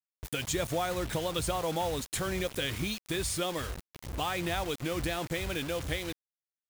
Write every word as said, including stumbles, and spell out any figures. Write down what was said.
The Jeff Weiler Columbus Auto Mall is turning up the heat this summer. Buy now with no down payment and no payment.